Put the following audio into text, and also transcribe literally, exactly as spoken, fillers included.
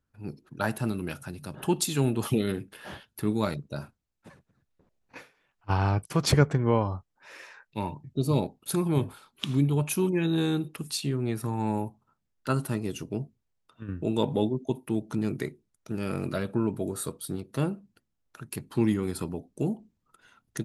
음, 라이터는 너무 약하니까 토치 정도를 들고 가야겠다. 아, 토치 같은 거. 어, 그래서 생각하면 네. 무인도가 추우면은 토치 이용해서 따뜻하게 해주고 음. 뭔가 먹을 것도 그냥 내 그냥 날골로 먹을 수 없으니까 그렇게 불 이용해서 먹고